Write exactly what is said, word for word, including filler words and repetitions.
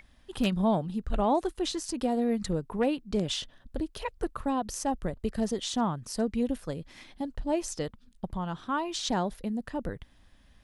He came home. He put all the fishes together into a great dish, but he kept the crab separate because it shone so beautifully, and placed it upon a high shelf in the cupboard.